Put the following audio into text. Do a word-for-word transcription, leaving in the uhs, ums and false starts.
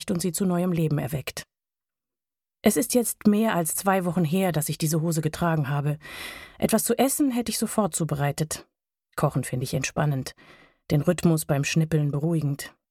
und sie zu neuem Leben erweckt. Es ist jetzt mehr als zwei Wochen her, dass ich diese Hose getragen habe. Etwas zu essen hätte ich sofort zubereitet. Kochen finde ich entspannend, den Rhythmus beim Schnippeln beruhigend.